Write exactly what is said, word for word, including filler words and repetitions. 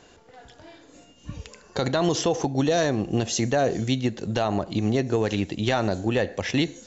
Когда мы с Софой гуляем, навсегда видит дама и мне говорит: Яна, гулять пошли?